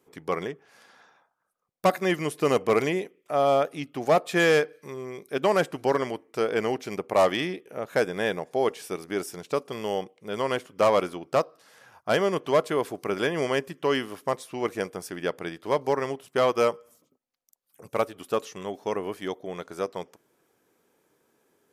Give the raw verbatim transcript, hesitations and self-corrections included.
и Бърнли. Пак наивността на Бърнли а, и това, че м, едно нещо Борнемут е научен да прави, а, хайде не едно, повече се разбира се нещата, но едно нещо дава резултат, а именно това, че в определени моменти, той в матча с Увърхемптън се видя преди това, Борнемут успява да прати достатъчно много хора в и около наказателната